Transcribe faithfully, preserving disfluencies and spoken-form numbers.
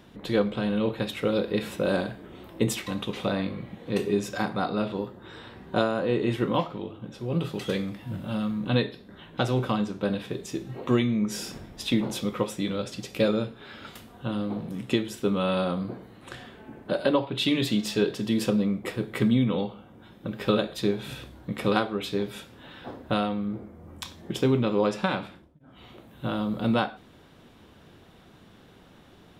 to go and play in an orchestra if their instrumental playing is at that level uh, it is remarkable. It's a wonderful thing, um, and it has all kinds of benefits. It brings students from across the university together. Um, it gives them um, an opportunity to, to do something co communal and collective and collaborative, um, which they wouldn't otherwise have, um, and that